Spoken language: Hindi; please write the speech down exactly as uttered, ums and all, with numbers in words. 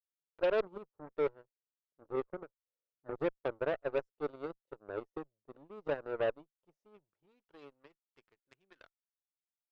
करम ही फूटे हैं। देखो ना, मुझे पंद्रह अगस्त के लिए चेन्नई से दिल्ली जाने वाली किसी भी ट्रेन में टिकट नहीं मिला।